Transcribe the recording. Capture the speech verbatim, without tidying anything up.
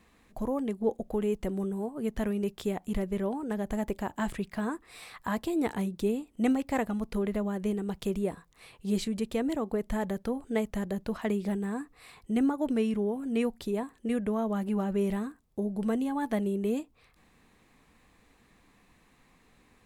Korwo nĩguo ũkũrĩte mũno gĩtarũ-inĩ kĩa irathĩro na gatagatĩ ka Afrika, Akenya aingĩ nĩ maikaraga mũtũrĩre wa thĩna makĩria. Gĩcunjĩ kĩa mĩrongo ĩtandatũ na ĩtandatũ harĩ igana nĩ magũmĩirwo nĩ ũkĩa nĩ ũndũ wa wagi wa wĩra, ungumania wathani-inĩ,